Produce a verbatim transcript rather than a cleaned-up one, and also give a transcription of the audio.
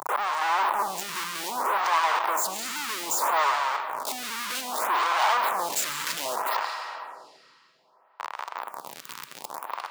Die Bemühungen unterhalb des Videos folgen. Vielen Dank für Ihre Aufmerksamkeit.